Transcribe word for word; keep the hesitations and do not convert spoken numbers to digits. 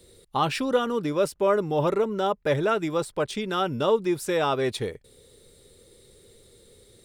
આશૂરાનો દિવસ પણ મોહર્રમના પહેલા દિવસ પછીના નવ દિવસે આવે છે.